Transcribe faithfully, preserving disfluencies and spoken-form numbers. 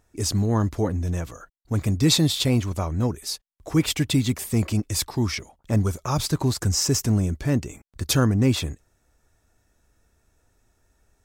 is more important than ever. When conditions change without notice, quick strategic thinking is crucial. And with obstacles consistently impending, determination